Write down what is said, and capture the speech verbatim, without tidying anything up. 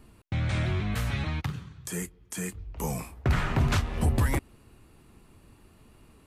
Tick, tick, boom. We'll bring it.